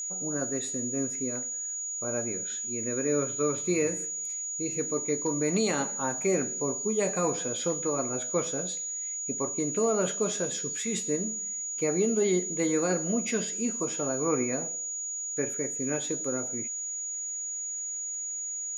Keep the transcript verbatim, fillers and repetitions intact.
una descendencia para Dios. Y en Hebreos dos diez dice, porque convenía a aquel por cuya causa son todas las cosas, y por quien todas las cosas subsisten, que habiendo de llevar muchos hijos a la gloria, perfeccionarse por aflicción.